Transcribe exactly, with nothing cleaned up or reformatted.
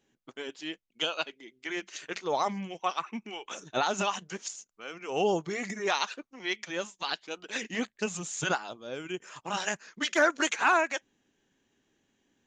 ماشي، جا- جريت قلت له عمو عمو انا عايز واحد بيبس، فاهمني؟ وهو بيجري يا عم، بيجري يا اسطى عشان ينقذ السلعه، فاهمني؟ راح أنا، مش جايب لك حاجه.